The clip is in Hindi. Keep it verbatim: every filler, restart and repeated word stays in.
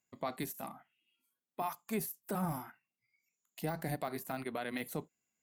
पाकिस्तान। पाकिस्तान क्या कहे पाकिस्तान के बारे में। एक सौ